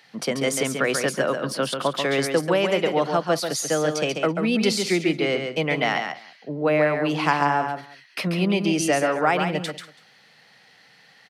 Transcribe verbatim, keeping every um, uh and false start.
in this embrace of the open social culture is the way that it will help us facilitate a redistributed internet where we have communities that are writing the